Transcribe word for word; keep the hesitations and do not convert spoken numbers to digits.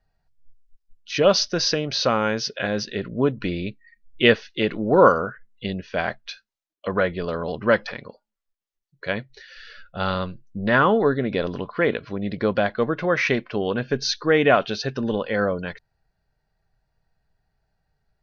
just the same size as it would be if it were, in fact, a regular old rectangle. Okay. Um, now we're going to get a little creative. We need to go back over to our shape tool, and if it's grayed out, just hit the little arrow next.